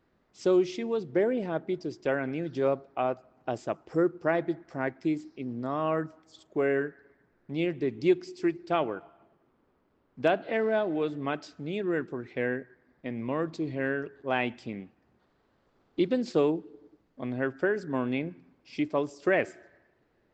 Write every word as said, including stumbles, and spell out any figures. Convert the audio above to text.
So she was very happy to start a new job at, as a per private practice in North Square near the Duke Street Tower. That area was much nearer for her and more to her liking. Even so, on her first morning, she felt stressed.